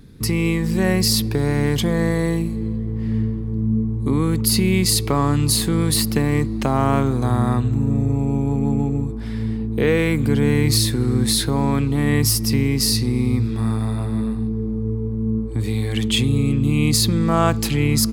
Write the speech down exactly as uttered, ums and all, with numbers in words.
Te esperei, uti sponsus te thalamu, egresus honestissima, Virginis matris